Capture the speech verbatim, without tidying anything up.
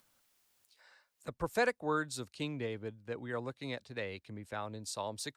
The prophetic words of King David that we are looking at today can be found in Psalm